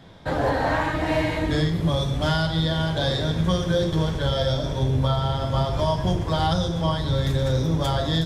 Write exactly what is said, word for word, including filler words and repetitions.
Kính mừng Maria đầy ơn phước, Đức Chúa Trời ở cùng bà, bà có phúc lạ hơn mọi người nữ, và